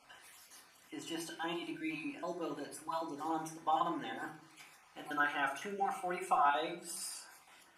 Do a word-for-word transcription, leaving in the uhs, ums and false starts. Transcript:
is just a ninety degree elbow that's welded onto the bottom there. And then I have two more forty-fives